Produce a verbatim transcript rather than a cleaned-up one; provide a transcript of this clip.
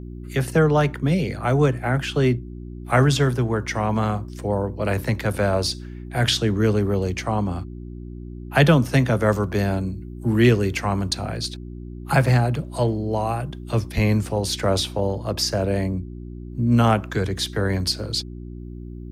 If they're like me, I would actually, I reserve the word trauma for what I think of as actually really, really trauma. I don't think I've ever been really traumatized. I've had a lot of painful, stressful, upsetting, not good experiences.